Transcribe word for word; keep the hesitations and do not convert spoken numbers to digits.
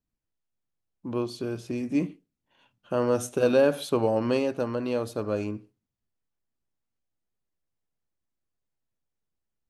بص يا سيدي، خمسة آلاف سبعمية تمانية وسبعين.